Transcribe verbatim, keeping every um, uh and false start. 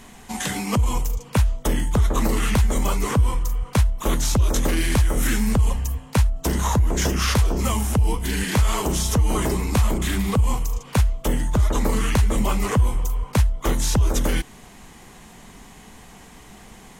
кино, ты как Мэрилин Монро, как сладкое вино. Ты хочешь одного, и я устрою нам кино. Ты как Мэрилин Монро, как сладкое.